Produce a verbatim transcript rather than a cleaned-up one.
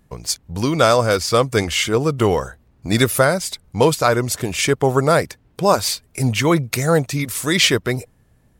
Blue Nile has something she'll adore. Need it fast? Most items can ship overnight. Plus, enjoy guaranteed free shipping